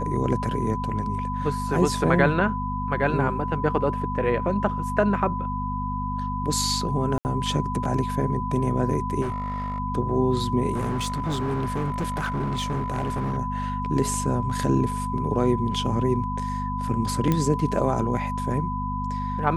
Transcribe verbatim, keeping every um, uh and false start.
ولا ترقيات ولا نيلة. بص عايز بص فاهم. مجالنا مجالنا مم. عامة بياخد وقت في الترقية، فانت استنى حبة. بص هو انا مش هكدب عليك، فاهم الدنيا بدأت ايه تبوظ م- يعني مش تبوظ مني، فاهم تفتح مني شوية. انت عارف انا لسه مخلف من قريب من شهرين، فالمصاريف زادت قوي على الواحد، فاهم. يا عم